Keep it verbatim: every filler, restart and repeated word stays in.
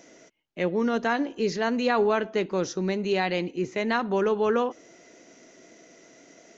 Egunotan Islandia uharteko sumendiaren izena bolo-bolo